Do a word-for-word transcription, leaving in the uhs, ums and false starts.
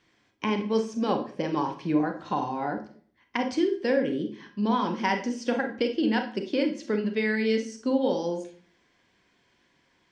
and we'll smoke them off your car. At two thirty, Mom had to start picking up the kids from the various schools.